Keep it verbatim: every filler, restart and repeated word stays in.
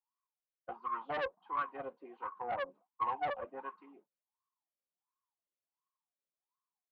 As a result, two identities are formed: global identity